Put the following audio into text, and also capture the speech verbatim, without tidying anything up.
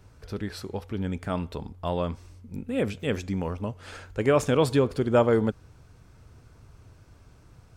ktorí sú ovplyvnení Kantom, ale nie, nie vždy možno. Tak je vlastne rozdiel, ktorý dávajú